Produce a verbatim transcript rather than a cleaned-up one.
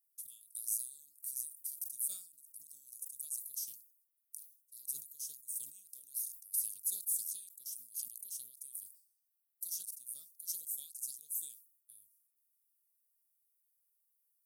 אז היום, כי, זה, כי כתיבה, אני תמיד אומר את זה, כתיבה זה כושר. אתה רוצה בכושר גופני, אתה הולך, אתה עושה ריצות, שוחק, כושר, חדר כושר, whatever. כושר כתיבה, כושר הופעה, אתה צריך להופיע.